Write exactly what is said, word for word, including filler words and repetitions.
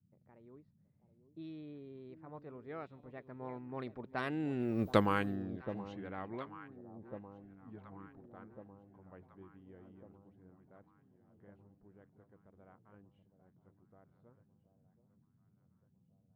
cara i ulls, i fa molta il·lusió, és un projecte molt, molt important. Un tamany considerable, un tamany i és molt important, com vaig bé dir ahir a les possibilitats, que és un projecte que tardarà anys a executar-se.